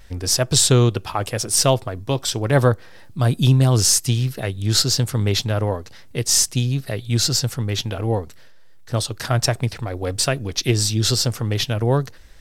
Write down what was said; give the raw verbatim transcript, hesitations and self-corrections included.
this episode, the podcast itself, my books, or whatever, my email is steve at useless information dot org. It's steve at useless information dot org. You can also contact me through my website, which is useless information dot org.